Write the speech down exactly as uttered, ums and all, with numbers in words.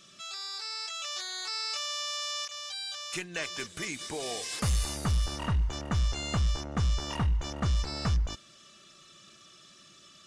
Connecting people.